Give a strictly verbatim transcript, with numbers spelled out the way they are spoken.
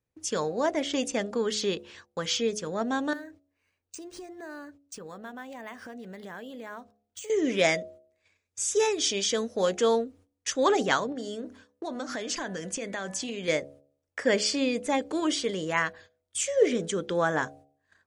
酒窝的睡前故事，我是酒窝妈妈。今天呢，酒窝妈妈要来和你们聊一聊巨人。现实生活中，除了姚明，我们很少能见到巨人。可是在故事里呀，巨人就多了。